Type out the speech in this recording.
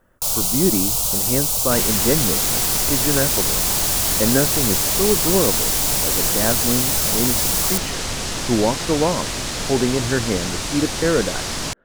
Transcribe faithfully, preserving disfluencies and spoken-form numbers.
For beauty, enhanced by endearment, is ineffable, and nothing is so adorable as a dazzling and innocent creature who walks along, holding in her hand the seed of paradise,